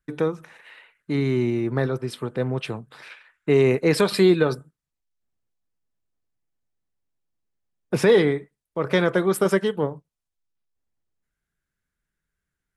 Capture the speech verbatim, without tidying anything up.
y me los disfruté mucho. Eh, eso sí, los... Sí, ¿por qué no te gusta ese equipo?